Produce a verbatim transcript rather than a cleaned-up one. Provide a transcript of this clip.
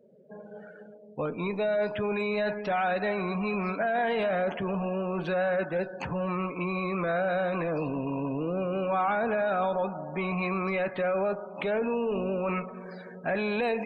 وإذا تليت عليهم آياته زادتهم إيمانا وعلى ربهم يتوكلون.